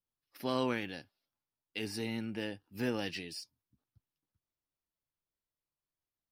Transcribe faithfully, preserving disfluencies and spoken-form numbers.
Florida is in the Villages.